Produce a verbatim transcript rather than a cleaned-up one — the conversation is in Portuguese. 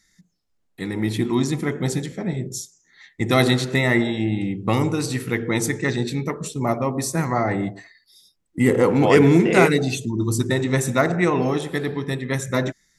Ele emite luz em frequências diferentes. Então a gente tem aí bandas de frequência que a gente não está acostumado a observar. E, e é, um- é Pode muita área ser. de estudo. Você tem a diversidade biológica, depois tem a diversidade